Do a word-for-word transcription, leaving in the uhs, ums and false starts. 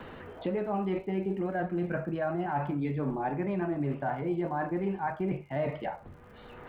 चलिए तो हम देखते हैं कि क्लोरअल्कली प्रक्रिया में आखिर ये जो मार्गरीन हमें मिलता है, ये मार्गरीन आखिर है क्या।